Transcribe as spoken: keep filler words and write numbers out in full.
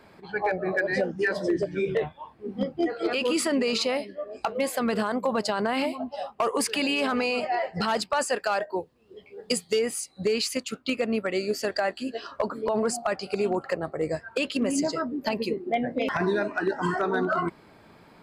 इसमें कैंपेन कर रहे हैं, क्या संदेश है? एक ही संदेश है, अपने संविधान को बचाना है और उसके लिए हमें भाजपा सरकार को इस देश देश से छुट्टी करनी पड़ेगी उस सरकार की और कांग्रेस पार्टी के लिए वोट करना पड़ेगा। एक ही मैसेज है। Thank you.